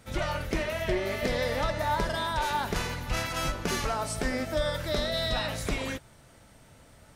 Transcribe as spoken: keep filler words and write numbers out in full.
Ini acara di plastik.